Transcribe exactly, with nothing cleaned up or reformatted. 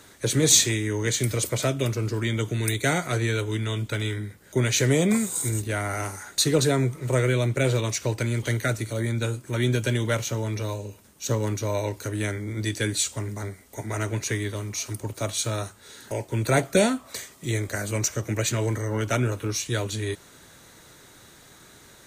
És més, si ho haguessin traspassat, doncs ens haurien de comunicar. A dia d'avui no en tenim coneixement. Ja... Sí que els vam requerir a l'empresa doncs, que el tenien tancat i que l'havien de, l'havien de tenir obert segons el, segons el que havien dit ells quan van, quan van aconseguir doncs, emportar-se el contracte, i en cas doncs, que compleixin alguna irregularitat nosaltres ja els hi